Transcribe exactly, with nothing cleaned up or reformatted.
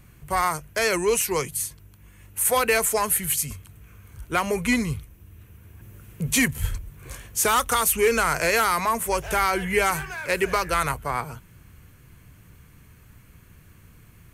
pa eh Rolls Royce, Ford F one fifty, Lamborghini, Jeep. Sa cars we na eh amanfo ta wia e de ba Ghana pa.